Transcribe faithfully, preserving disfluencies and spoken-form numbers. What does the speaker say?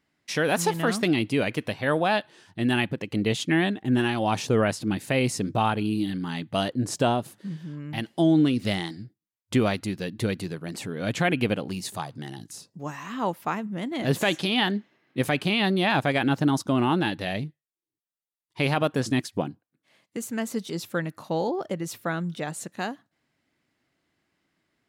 Sure, that's the know? first thing I do. I get the hair wet, and then I put the conditioner in, and then I wash the rest of my face and body and my butt and stuff. Mm-hmm. And only then do I do the do I do the rinse-a-roo. I try to give it at least five minutes. Wow, five minutes. If I can. If I can, yeah, if I got nothing else going on that day. Hey, how about this next one? This message is for Nicole. It is from Jessica.